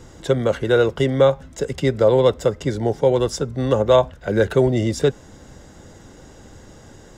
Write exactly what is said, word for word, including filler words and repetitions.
تم خلال القمة تأكيد ضرورة تركيز مفاوضة سد النهضة على كونه سد